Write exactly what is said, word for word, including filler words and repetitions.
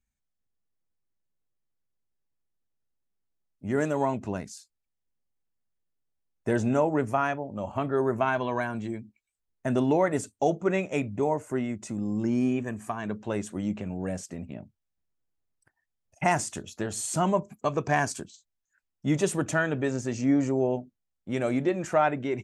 You're in the wrong place. There's no revival, no hunger revival around you. And the Lord is opening a door for you to leave and find a place where you can rest in him. Pastors, there's some of, of the pastors. You just return to business as usual. You know, you didn't try to get